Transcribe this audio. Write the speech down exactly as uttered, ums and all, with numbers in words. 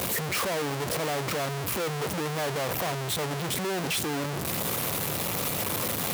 control the Telegram from the mobile phone. So we just launched the